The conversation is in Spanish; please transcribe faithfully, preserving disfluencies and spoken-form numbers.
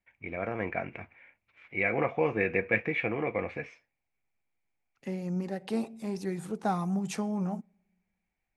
Y la verdad me encanta. ¿Y algunos juegos de, de PlayStation uno conoces? Eh, mira que eh, yo disfrutaba mucho uno.